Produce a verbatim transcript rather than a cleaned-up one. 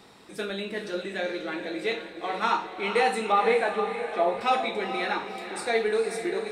Description में link है, जल्दी जाकर के ज्वाइन कर लीजिए। और हाँ, इंडिया जिम्बाब्वे का जो चौथा टी ट्वेंटी है ना, उसका वीडियो इस वीडियो